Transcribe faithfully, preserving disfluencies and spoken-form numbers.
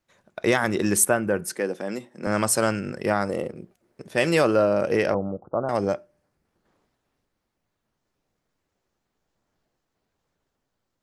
يعني الستاندردز كده فاهمني، ان انا مثلا يعني، فاهمني ولا ايه، او مقتنع ولا لا؟